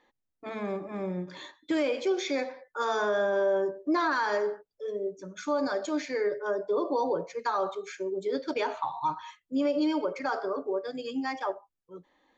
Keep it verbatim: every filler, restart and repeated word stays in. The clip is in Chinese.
嗯嗯，对，就是呃，那呃，怎么说呢？就是呃，德国我知道，就是我觉得特别好啊，因为因为我知道德国的那个应该叫。